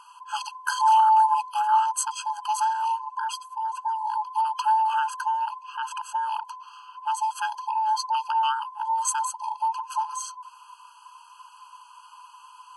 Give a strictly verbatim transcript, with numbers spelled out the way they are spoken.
As the clearly parents of his design burst forth winged in a tone half cold, half defiant, as he felt he must make a night of necessity and confess.